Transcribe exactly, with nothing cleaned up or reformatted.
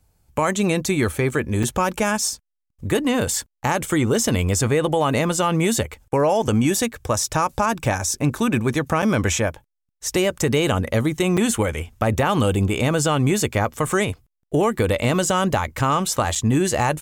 Barging into your favorite news podcasts? Good news. Ad-free listening is available on Amazon Music for all the music plus top podcasts included with your Prime membership. Stay up to date on everything newsworthy by downloading the Amazon Music app for free or go to amazon.com slash news ad